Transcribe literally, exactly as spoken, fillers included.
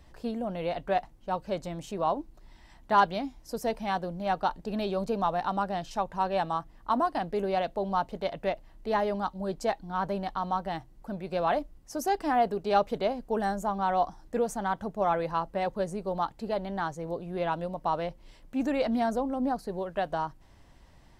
ခီးလွန်နေတဲ့အတွက်ရောက်ခဲ့ခြင်းမရှိပါဘူးဒါအပြင်ဆွဆွဲခံရသူနှစ်ယောက်ကဒီကနေ့ရုံးချိန်မှာပဲအာမခံလျှောက်ထားခဲ့ရမှာအာမခံပေးလို့ရတဲ့ပုံမှာဖြစ်တဲ့အတွက်တရားရုံးကငွေကျပ်၅သိန်းနဲ့အာမခံခွင့်ပြုခဲ့ပါတယ်ဆွဆွဲခံရတဲ့သူတယောက်ဖြစ်တဲ့ကိုလန်းဆောင်ကတော့သူတို့ဆန္ဒထုတ်ဖော်တာတွေဟာဘယ်အဖွဲ့အစည်းကမှထိခိုက်နစ်နာစေဖို့ယူရတာမျိုးမပါပဲပြည်သူတွေအမြန်ဆုံးလွတ်မြောက်စေဖို့အတွက်သာ